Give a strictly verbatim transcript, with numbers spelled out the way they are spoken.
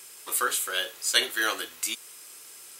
the first fret, second finger on the D,